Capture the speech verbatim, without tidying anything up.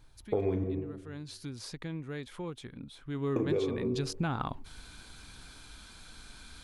Speaking in reference to the second-rate fortunes we were mentioning just now.